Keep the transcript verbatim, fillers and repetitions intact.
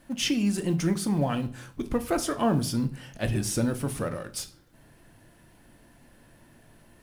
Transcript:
cheese and drink some wine with Professor Armisen at his Center for Fret Arts.